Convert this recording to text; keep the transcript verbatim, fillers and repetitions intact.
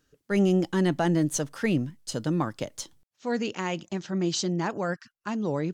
bringing an abundance of cream to the market. For the Ag Information Network, I'm Lori